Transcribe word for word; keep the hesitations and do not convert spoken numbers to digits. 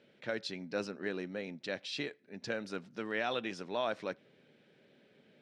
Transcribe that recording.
coaching doesn't really mean jack shit in terms of the realities of life. Like,